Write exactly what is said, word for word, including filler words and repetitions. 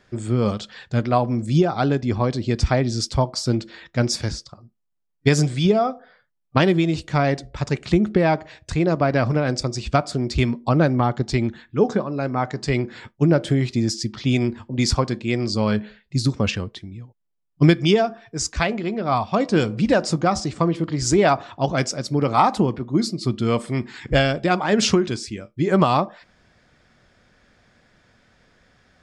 wird. Da glauben wir alle, die heute hier Teil dieses Talks sind, ganz fest dran. Wer sind wir? Meine Wenigkeit, Patrick Klinkberg, Trainer bei der hunderteinundzwanzig Watt zu den Themen Online-Marketing, Local Online-Marketing und natürlich die Disziplin, um die es heute gehen soll, die Suchmaschinenoptimierung. Und mit mir ist kein geringerer heute wieder zu Gast. Ich freue mich wirklich sehr, auch als als Moderator begrüßen zu dürfen, äh, der an allem schuld ist hier, wie immer.